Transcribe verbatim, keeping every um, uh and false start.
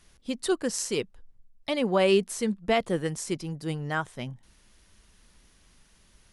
He took a sip. Anyway, it seemed better than sitting doing nothing.